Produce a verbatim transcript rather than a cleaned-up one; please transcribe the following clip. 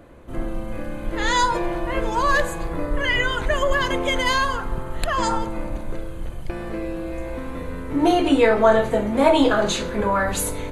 Help! I'm lost and I don't know how to get out! Help! Maybe you're one of the many entrepreneurs